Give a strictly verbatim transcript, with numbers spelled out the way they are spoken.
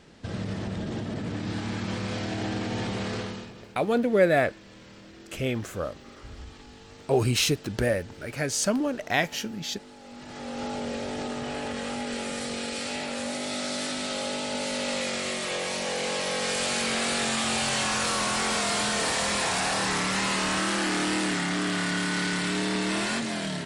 I wonder where that came from. Oh, he shit the bed. Like, has someone actually shit?